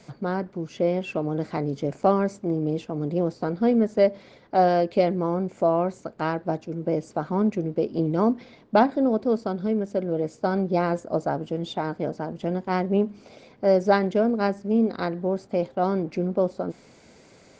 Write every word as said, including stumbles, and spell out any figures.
احمد، بوشهر، شمال خلیج فارس، نیمه شمالی استان‌های مثل کرمان، فارس، غرب و جنوب اصفهان، جنوب اینام، برخی نقاط استان‌های مثل لرستان، یزد، آذربایجان شرقی، آذربایجان غربی، زنجان، قزوین، البرز، تهران، جنوب استان